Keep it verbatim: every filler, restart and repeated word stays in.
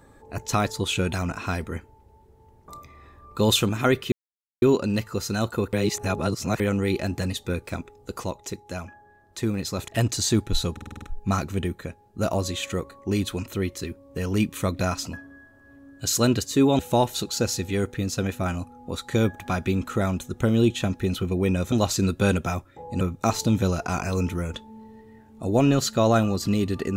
a title showdown at Highbury. Goals from Harry Kewell and Nicholas Anelka were raised out by Thierry Henry and Dennis Bergkamp. The clock ticked down. Two minutes left. Enter super sub Mark Viduka. The Aussie struck. Leeds won three two. They leapfrogged Arsenal. A slender two one fourth successive European semi-final was curbed by being crowned the Premier League champions with a win over loss in the Bernabeu in Aston Villa at Elland Road. A one nil scoreline was needed in